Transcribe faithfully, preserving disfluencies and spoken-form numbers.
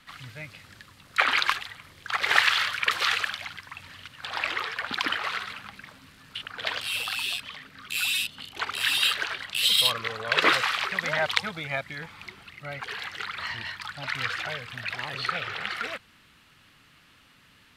What do you think? Caught him a little low, but he'll be happy. He'll be happier, right? He won't be as tired. Nice. Good.